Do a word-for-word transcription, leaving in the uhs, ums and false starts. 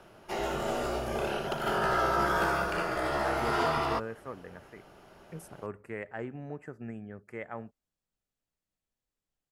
Mucho desorden así. Exacto. Porque hay muchos niños que, aunque